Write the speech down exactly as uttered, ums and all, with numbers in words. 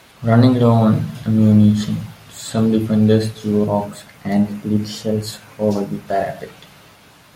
Running low on ammunition, some defenders threw rocks and lit shells over the parapet.